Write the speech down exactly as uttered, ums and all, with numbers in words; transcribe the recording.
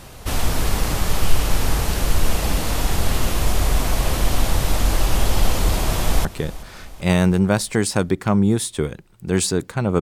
And investors have become used to it. There's a kind of a